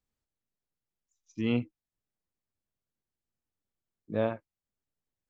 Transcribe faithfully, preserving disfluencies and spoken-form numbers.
Sim, né?